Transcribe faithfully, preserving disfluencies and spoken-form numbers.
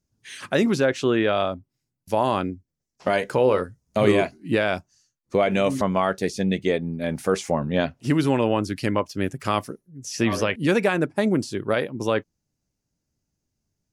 I think it was actually uh, Vaughn, right? Kohler. Oh, who, yeah. Yeah. Who I know from Arte Syndicate and, and First Form, yeah. He was one of the ones who came up to me at the conference. He was right. like, you're the guy in the penguin suit, right? I was like,